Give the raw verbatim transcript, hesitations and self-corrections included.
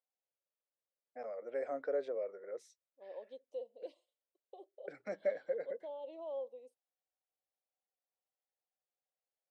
Ne vardı? Reyhan Karaca vardı biraz. Ay, o gitti. O tarih oldu.